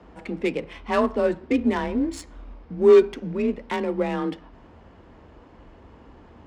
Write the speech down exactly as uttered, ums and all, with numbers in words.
configured. How have those big names worked with and around